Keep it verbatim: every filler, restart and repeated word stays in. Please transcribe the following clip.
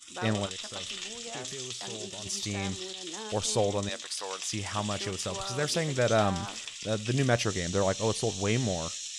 analytics of if it was sold on Steam or sold on the Epic Store and see how much it would sell. Because they're saying that um the, the new Metro game, they're like, oh, it sold way more